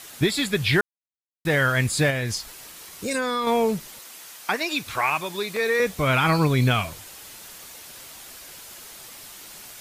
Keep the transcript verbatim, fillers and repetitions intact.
This is the jerk there and says, you know, I think he probably did it, but I don't really know.